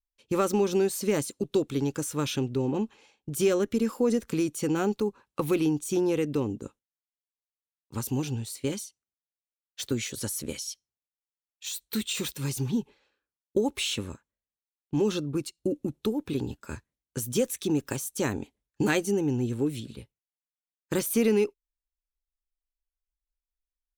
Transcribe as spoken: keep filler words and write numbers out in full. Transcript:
и возможную связь утопленника с вашим домом, дело переходит к лейтенанту Валентине Редондо». «Возможную связь? Что еще за связь? Что, черт возьми, общего может быть у утопленника с детскими костями, найденными на его вилле?» Растерянный